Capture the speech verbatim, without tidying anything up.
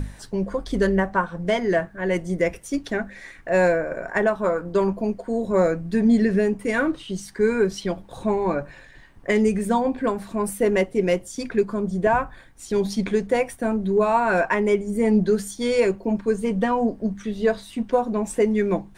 Ce concours qui donne la part belle à la didactique. Hein. Euh, alors, dans le concours deux mille vingt et un, puisque si on reprend un exemple en français mathématiques, le candidat, si on cite le texte, hein, doit analyser un dossier composé d'un ou, ou plusieurs supports d'enseignement.